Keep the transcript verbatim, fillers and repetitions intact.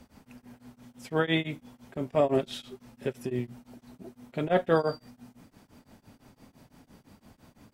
three components. If the connector